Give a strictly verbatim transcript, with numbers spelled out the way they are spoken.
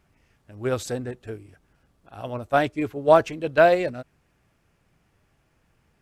and we'll send it to you. I want to thank you for watching today, and